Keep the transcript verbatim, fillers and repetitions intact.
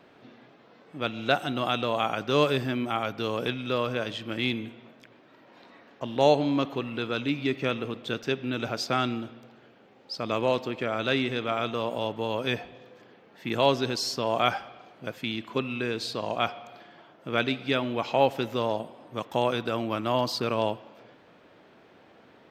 واللعن على أعدائهم أعداء الله أجمعين. اللهم كن لوليك الحجة ابن الحسن صلواتك عليه وعلى آبائه في هذه الساعة وفي كل ساعة وليا وحافظا وقائدا وناصرا